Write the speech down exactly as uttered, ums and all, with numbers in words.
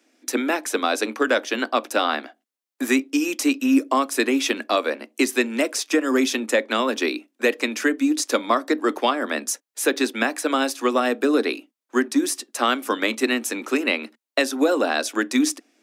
to maximizing production uptime. The E to E oxidation oven is the next-generation technology that contributes to market requirements such as maximized reliability, reduced time for maintenance and cleaning, as well as reduced